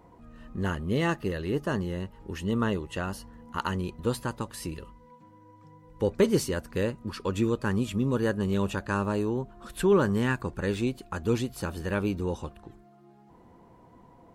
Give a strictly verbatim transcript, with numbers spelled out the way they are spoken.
Na nejaké lietanie už nemajú čas a ani dostatok síl. Po päťdesiatke už od života nič mimoriadne neočakávajú, chcú len nejako prežiť a dožiť sa v zdraví dôchodku.